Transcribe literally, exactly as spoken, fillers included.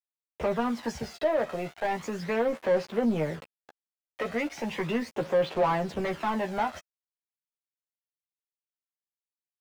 Provence was historically France's very first vineyard. The Greeks introduced the first wines when they founded Marseille.